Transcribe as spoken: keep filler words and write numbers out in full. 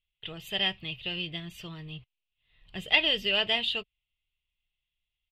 szeretnék röviden szólni. Az előző adások